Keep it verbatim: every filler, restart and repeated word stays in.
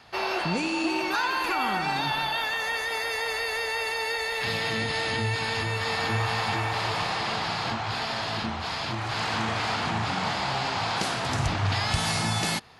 The icon.